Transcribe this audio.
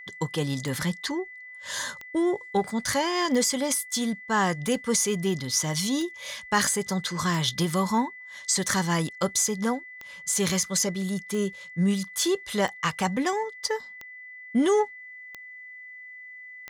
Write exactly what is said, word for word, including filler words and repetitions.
auquel il devrait tout, ou, au contraire, ne se laisse-t-il pas déposséder de sa vie par cet entourage dévorant, ce travail obsédant, ces responsabilités multiples, accablantes? Nous,